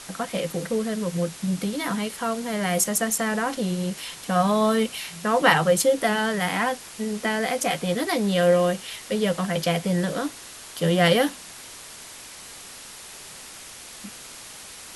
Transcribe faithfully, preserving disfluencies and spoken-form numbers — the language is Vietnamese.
có thể phụ thu thêm một một tí nào hay không, hay là sao sao sao đó thì trời ơi, nó bảo vậy chứ ta đã ta đã trả tiền rất là nhiều rồi, bây giờ còn phải trả tiền nữa, kiểu vậy á.